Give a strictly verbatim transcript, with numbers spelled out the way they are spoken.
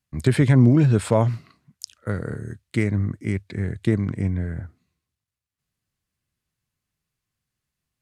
Det fik han mulighed for øh, gennem, et, øh, gennem en, øh,